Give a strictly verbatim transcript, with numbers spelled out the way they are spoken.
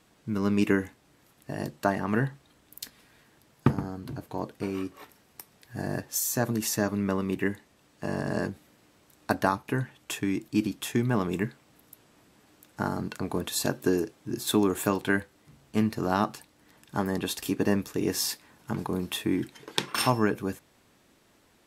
millimeter uh, diameter, and I've got a uh, seventy-seven millimeter uh, adapter to eighty-two millimeter, and I'm going to set the, the solar filter into that, and then just to keep it in place I'm going to cover it with